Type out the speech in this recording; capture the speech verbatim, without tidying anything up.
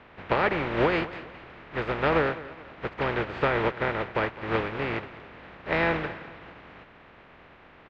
Body weight is another that's going to decide what kind of bike you really need. And